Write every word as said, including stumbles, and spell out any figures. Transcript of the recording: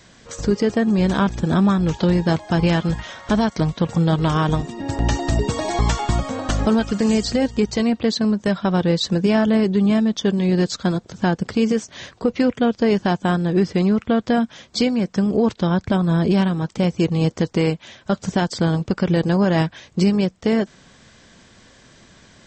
Studiyadan men Artyn Amanurdow ýazap barýaryn azatlyň tolkunlaryna galyň. Hormatly dinleyijiler, geçen epleşigimizde habar berişimiz ýaly dünýä meçhurlygyny ýüze çykan ykdysady krizis köp ýurtlarda ýasatan ösen ýurtlarda jemgyýetiň ortak atlagyna ýarama täsirini ýetirdi. Ykdysadçylaryň pikirlerine görä, jemgyýetde